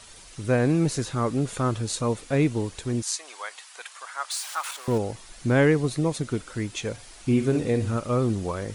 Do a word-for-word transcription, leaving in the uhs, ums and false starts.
Then Missus Houghton found herself able to insinuate that perhaps, after all, Mary was not a good creature, even in her own way.